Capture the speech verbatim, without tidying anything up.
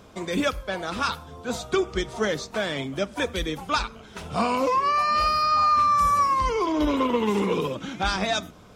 The hip and the hop, the stupid fresh thing, the flippity flop. Oh, I have